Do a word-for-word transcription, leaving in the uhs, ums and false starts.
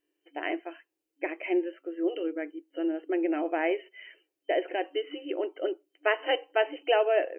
es da einfach gar keine Diskussion darüber gibt, sondern dass man genau weiß, da ist gerade busy und, und was halt, was ich glaube,